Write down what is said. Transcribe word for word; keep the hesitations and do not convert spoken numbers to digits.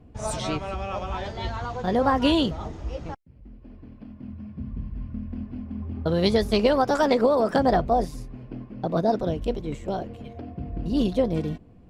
Ano, Magi? Abi já seguiu, mas toca ligou a câmera, pós. Abordado por uma equipe de choque. Ih, Johnny.